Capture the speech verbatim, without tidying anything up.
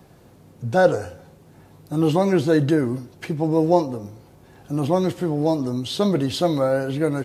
better. And as long as they do, people will want them. And as long as people want them, somebody somewhere is going to